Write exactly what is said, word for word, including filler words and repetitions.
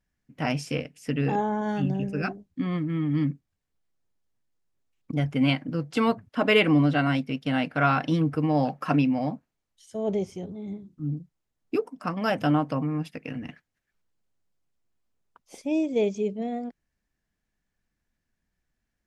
対してするああ、品質が。なるほど。うんうんうん。だってね、どっちも食べれるものじゃないといけないから、インクも紙も。そうですよね。うん、よく考えたなとは思いましたけどね。せいぜい自分